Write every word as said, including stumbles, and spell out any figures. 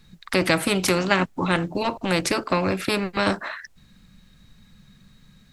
Kể cả phim chiếu rạp của Hàn Quốc ngày trước có cái phim ờ,